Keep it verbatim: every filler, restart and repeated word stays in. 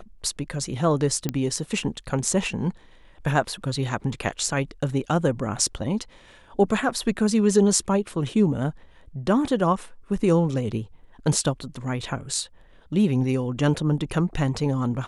perhaps because he held this to be a sufficient concession, perhaps because he happened to catch sight of the other brass plate, or perhaps because he was in a spiteful humour, darted off with the old lady and stopped at the right house, leaving the old gentleman to come panting on behind.